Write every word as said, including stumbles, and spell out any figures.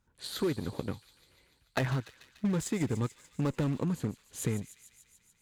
ꯁꯣꯏꯗꯅ ꯍꯣꯠꯅꯧ꯫ ꯑꯩꯍꯥꯛ ꯃꯁꯤꯒꯤꯗꯃꯛ ꯃꯇꯝ ꯑꯃꯁꯨꯡ ꯁꯦꯟ